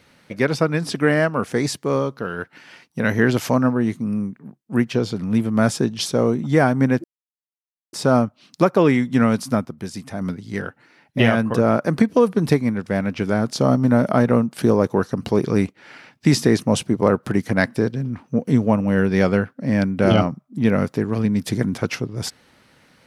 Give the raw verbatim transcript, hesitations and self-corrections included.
Get us on Instagram or Facebook, or, you know, here's a phone number. You can reach us and leave a message. So, yeah, I mean, it, it's uh, luckily, you know, it's not the busy time of the year. Yeah, and uh, and people have been taking advantage of that. So, I mean, I, I don't feel like we're completely, these days, most people are pretty connected in, in one way or the other. And, uh, yeah. you know, if they really need to get in touch with us,